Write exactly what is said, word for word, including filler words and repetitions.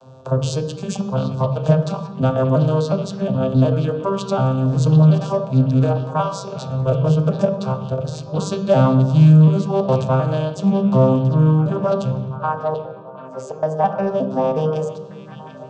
Purchase education plan called the pep talk. Not everyone knows how to scream, right? It might be your first time with someone to help you do that process. And that's what the pep talk does. We'll sit down with you as we'll watch finance and we'll go through your budget. For some, that early planning is